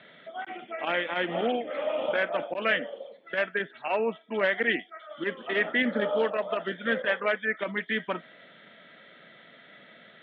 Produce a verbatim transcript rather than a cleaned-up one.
I, I move that the following, that this House to agree with eighteenth report of the Business Advisory Committee